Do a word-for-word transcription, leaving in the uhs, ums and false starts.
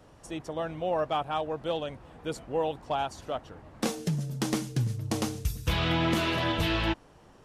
to learn more about how we're building this world-class structure.